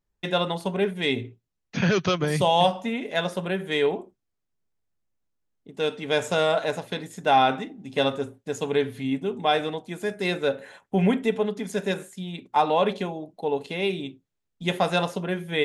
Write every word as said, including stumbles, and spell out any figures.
dela não sobreviver. Eu Por também. sorte, ela sobreviveu. Então eu tive essa, essa felicidade de que ela ter, ter sobrevivido, mas eu não tinha certeza. Por muito tempo eu não tive certeza se a Lore que eu coloquei ia fazer ela sobreviver.